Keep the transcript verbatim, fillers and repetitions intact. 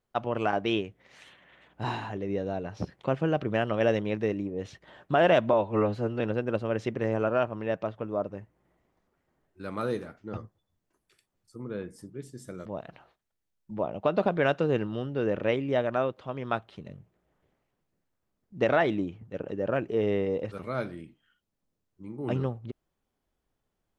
A por la D. Ah, le di a Dallas. ¿Cuál fue la primera novela de Miguel Delibes? Madre de Boj, Los Santos Inocentes, Los Hombres Siempre, la rara familia de Pascual Duarte. La madera, no. Sombra del ciprés es a la... Bueno, bueno. ¿Cuántos campeonatos del mundo de Rally ha ganado Tommy McKinnon? De Riley, de, de Rally, eh, De esto. rally. Ay, Ninguno. no,